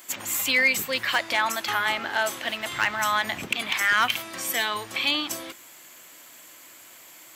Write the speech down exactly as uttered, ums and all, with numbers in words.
seriously cut down the time of putting the primer on in half. So paint,